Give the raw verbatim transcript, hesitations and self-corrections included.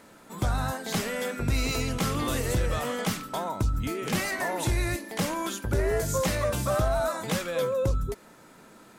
Vážne milujem, uh, yeah, neviem, uh. či už bez teba. Neviem.